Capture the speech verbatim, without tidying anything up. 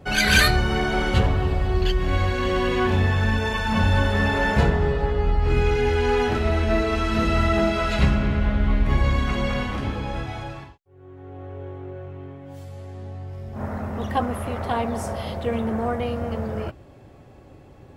We'll come a few times during the morning and the